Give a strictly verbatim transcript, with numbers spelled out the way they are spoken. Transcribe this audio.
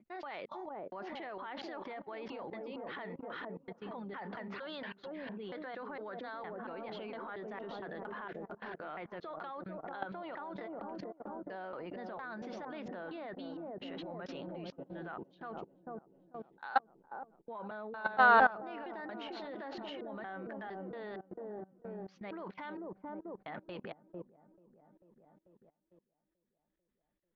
会会，我却我还是接不会有已经很很很很很，所以所以你对就会我觉得我有一点是因为花是在就是的怕那个在这高呃中有高中高中的有一个那种像是像类似的业毕业学习我们行旅行知道，呃我们呃那个我们去是的是去我们的是嗯那路山路山路边那边。